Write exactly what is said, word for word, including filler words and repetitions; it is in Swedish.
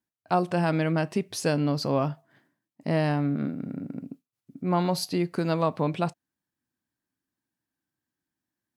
allt det här med de här tipsen och så. Eh, man måste ju kunna vara på en plats.